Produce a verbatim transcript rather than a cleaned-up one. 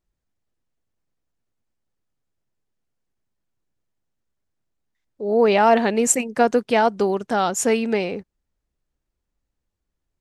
ओ यार, हनी सिंह का तो क्या दौर था सही में।